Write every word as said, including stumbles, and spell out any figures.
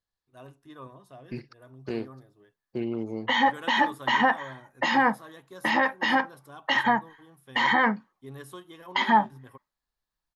dar el tiro, ¿no? ¿Sabes? Sí, Eran bien sí, chillones, güey. sí, sí. Yo era el que los ayudaba, entonces no sabía qué hacer, güey, me la estaba pasando bien feo. Y en eso llega uno de mis mejores